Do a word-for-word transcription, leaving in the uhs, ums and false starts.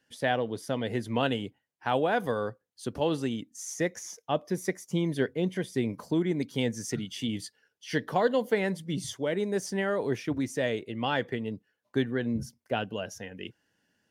saddled with some of his money. However, supposedly six up to six teams are interested, including the Kansas City Chiefs. Should Cardinal fans be sweating this scenario, or should we say, in my opinion, good riddance, God bless, Andy?